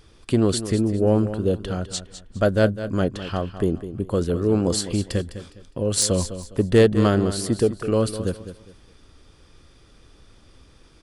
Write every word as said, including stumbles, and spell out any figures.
Skin was still warm to the touch, but that might have been because the room was heated. Also, the dead man was seated close to the